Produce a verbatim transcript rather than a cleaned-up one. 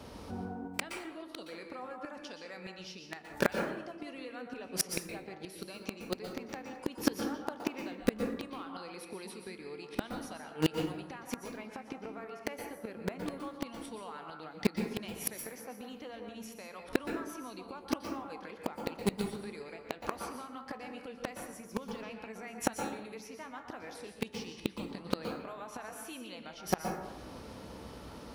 Cambia il volto delle prove per accedere a medicina. Tra le novità più rilevanti la possibilità per gli studenti di poter tentare il quiz già a partire dal penultimo anno delle scuole superiori. Ma non sarà l'unica novità, si potrà infatti provare il test per ben due volte in un solo anno durante due finestre prestabilite dal Ministero per un massimo di quattro prove tra il quarto e il quinto superiore. Dal prossimo anno accademico il test si svolgerà in presenza nelle università ma attraverso il P C. Il contenuto della prova sarà simile ma ci sarà